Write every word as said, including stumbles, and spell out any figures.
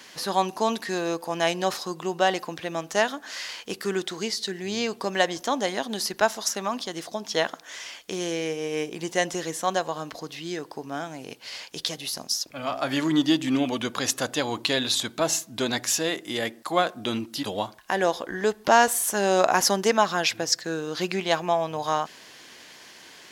Se rendre compte que, qu'on a une offre globale et complémentaire et que le touriste, lui, comme l'habitant d'ailleurs, ne sait pas forcément qu'il y a des frontières. Et il était intéressant d'avoir un produit commun et, et qui a du sens. Alors, avez-vous une idée du nombre de prestataires auxquels ce pass donne accès et à quoi donne-t-il droit ? Alors, le pass euh, à son démarrage, parce que régulièrement on aura